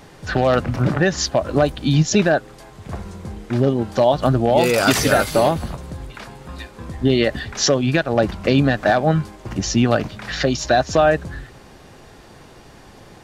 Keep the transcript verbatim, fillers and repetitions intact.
toward this part. Like, you see that little dot on the wall? Yeah, yeah, you see that dot? Yeah, yeah. So you gotta like aim at that one. You see, like, face that side.